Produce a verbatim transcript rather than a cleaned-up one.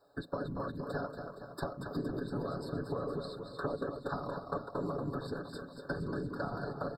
Despite market cap, top division last week was Project Power up eleven percent and Lead nine.